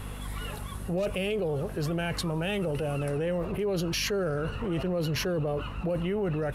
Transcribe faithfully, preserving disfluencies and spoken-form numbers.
what angle is the maximum angle down there. They weren't, he wasn't sure, Ethan wasn't sure about what you would recommend.